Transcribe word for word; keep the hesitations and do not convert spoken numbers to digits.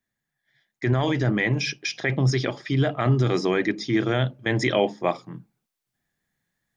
Genau wie der Mensch strecken sich auch viele andere Säugetiere, wenn sie aufwachen.